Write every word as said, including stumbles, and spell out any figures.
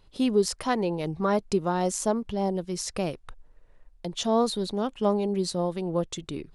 He was cunning and might devise some plan of escape, and Charles was not long in resolving what to do.